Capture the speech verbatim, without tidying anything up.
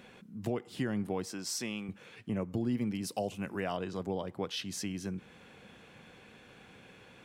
vo- hearing voices, seeing, you know, believing these alternate realities of, well, like what she sees. And